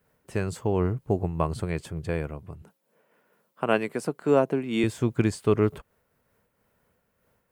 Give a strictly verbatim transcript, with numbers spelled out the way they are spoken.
서울 복음방송의 청자 여러분, 하나님께서 그 아들 예수 그리스도를